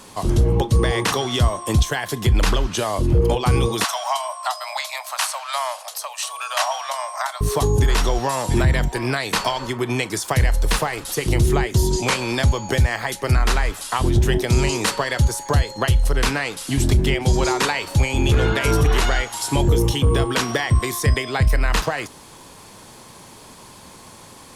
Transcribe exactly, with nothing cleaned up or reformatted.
Uh, book bag, go yard, in traffic getting a blowjob. All I knew was go hard. I've been waiting for so long. I told Shooter to hold on. How the fuck did it go wrong? Night after night, argue with niggas, fight after fight, taking flights. We ain't never been that hype in our life. I was drinking lean, Sprite after Sprite, right for the night. Used to gamble with our life. We ain't need no days to get right. Smokers keep doubling back. They said they liking our price.